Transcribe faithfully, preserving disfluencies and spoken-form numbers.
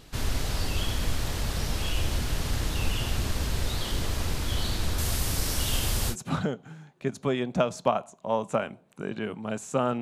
Kids put you in tough spots all the time. They do. My son